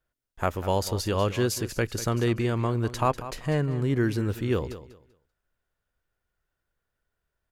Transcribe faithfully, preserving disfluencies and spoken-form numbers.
Half of all sociologists expect to someday be among the top ten leaders in the field.